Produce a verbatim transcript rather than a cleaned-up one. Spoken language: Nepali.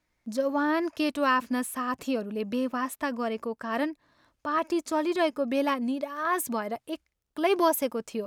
जवान केटो आफ्ना साथीहरूले बेवास्ता गरेको कारण पार्टी चलिरहेको बेला निराश भएर एक्लै बसेको थियो।